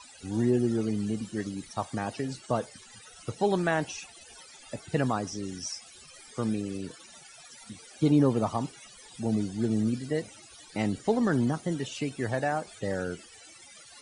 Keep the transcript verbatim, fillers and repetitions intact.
really, really nitty-gritty, tough matches, but the Fulham match epitomizes, for me, getting over the hump when we really needed it. And Fulham are nothing to shake your head at. They're